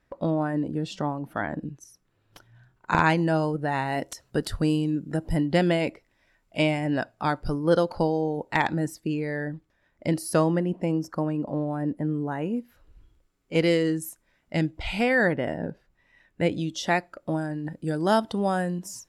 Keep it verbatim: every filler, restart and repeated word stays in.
on your strong friends. I know that between the pandemic and our political atmosphere and so many things going on in life, it is imperative that you check on your loved ones